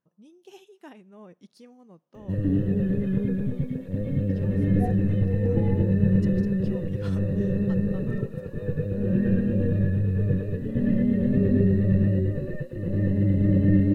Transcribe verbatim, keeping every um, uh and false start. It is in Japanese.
人間以外の生き物と共存することがめちゃくちゃ興味があったので、